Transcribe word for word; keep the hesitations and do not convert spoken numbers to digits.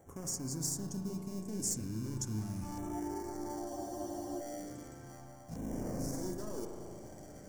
Crosses a suitably convincing motorway.